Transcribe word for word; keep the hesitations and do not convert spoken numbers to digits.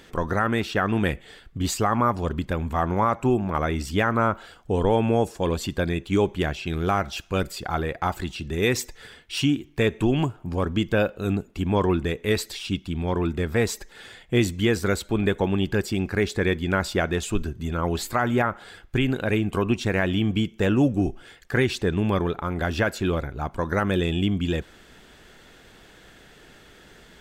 programe și anume bislama vorbită în Vanuatu, malaiziana, oromo folosită în Etiopia și în largi părți ale Africii de Est și tetum vorbită în Timorul de Est și Timorul de Vest. S B S răspunde comunității în creștere din Asia de Sud din Australia prin reintroducerea limbii Telugu. Crește numărul angajaților la programele în limbile